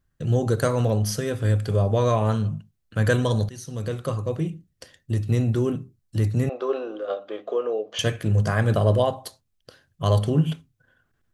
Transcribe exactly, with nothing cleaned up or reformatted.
موجة كهرومغناطيسية، فهي بتبقى عبارة عن مجال مغناطيسي ومجال كهربي. الاتنين دول الاتنين دول بيكونوا بشكل متعامد على بعض على طول.